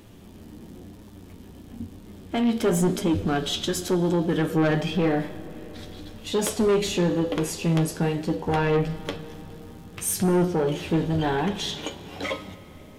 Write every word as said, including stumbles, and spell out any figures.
And it doesn't take much, just a little bit of lead here, just to make sure that the string is going to glide smoothly through the notch.